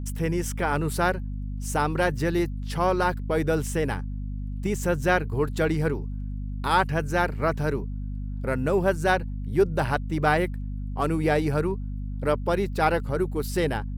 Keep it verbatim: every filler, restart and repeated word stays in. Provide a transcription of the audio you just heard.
डेमोस्थेनिसका अनुसार साम्राज्यले छ लाख पैदल सेना, तिस हजार घोडचढीहरू, आठ हजार रथहरू र नौ हजार युद्ध हात्तीबाहेक अनुयायीहरू र परिचारकहरूको सेना